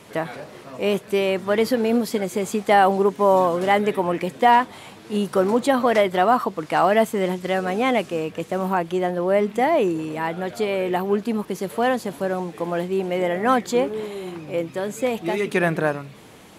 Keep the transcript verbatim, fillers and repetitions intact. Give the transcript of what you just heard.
Este, por eso mismo se necesita un grupo grande como el que está y con muchas horas de trabajo, porque ahora hace de las tres de la mañana que, que estamos aquí dando vuelta y anoche los últimos que se fueron, se fueron como les di media de la noche. Entonces, ¿y hoy a qué hora entraron?